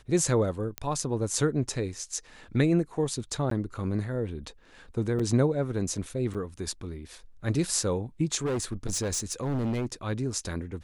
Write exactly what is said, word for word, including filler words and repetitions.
It is, however, possible that certain tastes may in the course of time become inherited, though there is no evidence in favor of this belief. And if so, each race would possess its own innate ideal standard of